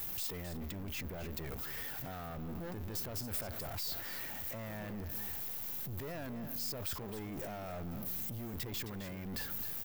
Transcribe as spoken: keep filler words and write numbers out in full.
stand, do what you got to do. Um, th this doesn't affect us. And then subsequently, um, you and Taysha were named